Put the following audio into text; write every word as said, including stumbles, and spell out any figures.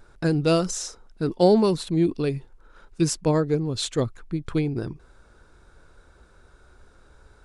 And thus, and almost mutely, this bargain was struck between them.